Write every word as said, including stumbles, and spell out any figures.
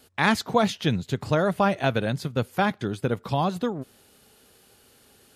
Ask questions to clarify evidence of the factors that have caused the